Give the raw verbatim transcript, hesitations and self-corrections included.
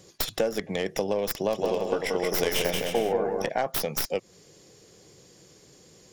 to designate the lowest level of virtualization or the absence of